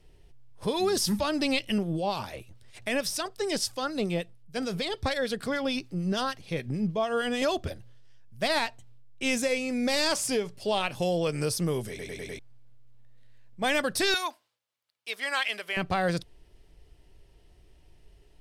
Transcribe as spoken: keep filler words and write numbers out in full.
Who is funding it and why? And if something is funding it, then the vampires are clearly not hidden, but are in the open. That is a massive plot hole in this movie. My number two, if you're not into vampires, it's